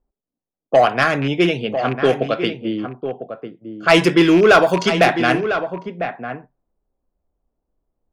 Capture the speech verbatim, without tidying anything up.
ก่อนหน้านี้ก็ยังเห็นทำตัวปกติดีทำตัวปกติดีใครจะไปรู้ล่ะว่าเขาคิดแบบนั้น